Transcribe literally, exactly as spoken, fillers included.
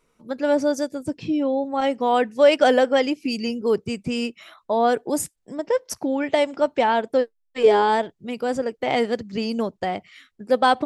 मतलब ऐसा हो जाता था कि ओ माय गॉड, वो एक अलग वाली फीलिंग होती थी। और उस मतलब स्कूल टाइम का प्यार तो यार मेरे को ऐसा लगता है एवर ग्रीन होता है। मतलब आप